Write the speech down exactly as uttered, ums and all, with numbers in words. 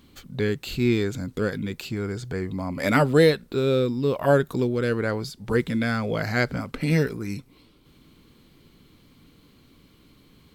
their kids and threatened to kill this baby mama. And I read the little article or whatever that was breaking down what happened. Apparently,